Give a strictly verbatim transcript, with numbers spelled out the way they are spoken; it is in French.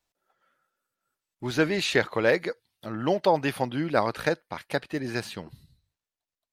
Vous avez, chers collègues, longtemps défendu la retraite par capitalisation.